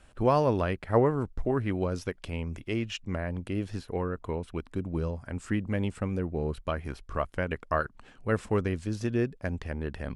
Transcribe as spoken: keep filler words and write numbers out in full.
To all alike, however poor he was that came, the aged man gave his oracles with good will, and freed many from their woes by his prophetic art, wherefore they visited and tended him.